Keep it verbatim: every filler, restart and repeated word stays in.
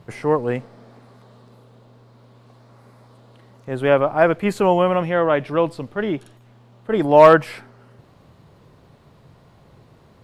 shortly is we have a, I have a piece of aluminum here where I drilled some pretty pretty large